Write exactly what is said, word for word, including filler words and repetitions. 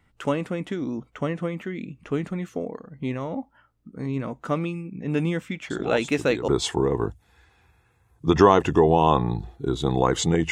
twenty twenty-two, twenty twenty-three, twenty twenty-four, you know, you know, coming in the near future. It's like it's like abyss forever. The drive to go on is in life's nature.